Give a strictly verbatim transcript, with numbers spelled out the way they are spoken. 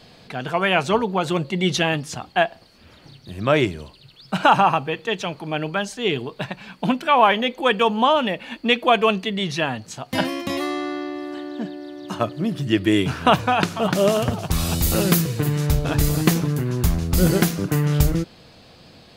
che lavora solo con la sua intelligenza. Eh. E ma io? Ah, per te c'è come un pensiero. Non trovi né qua domani né qua d'intelligenza. Ah, mica di bene.